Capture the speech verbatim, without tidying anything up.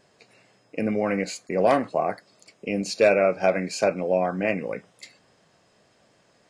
in the morning is the alarm clock, instead of having to set an alarm manually.